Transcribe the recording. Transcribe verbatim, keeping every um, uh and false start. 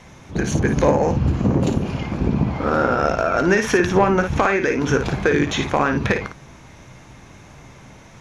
before. Uh, and this is one of the failings of the food you find picked